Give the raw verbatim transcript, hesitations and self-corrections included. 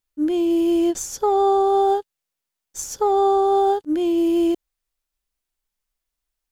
mi, sol, sol, mi.